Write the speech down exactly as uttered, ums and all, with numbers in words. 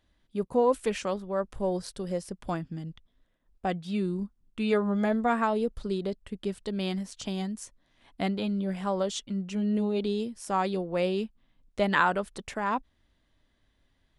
Your co-officials were opposed to his appointment. But you, do you remember how you pleaded to give the man his chance, and in your hellish ingenuity saw your way then out of the trap?